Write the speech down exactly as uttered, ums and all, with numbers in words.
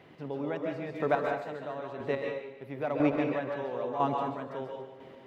Well, we rent these units for about six hundred dollars a day. If you've got a weekend rental or a long-term rental,